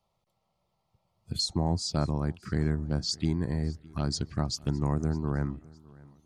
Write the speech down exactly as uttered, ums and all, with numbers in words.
The small satellite crater Vestine A lies across the northern rim.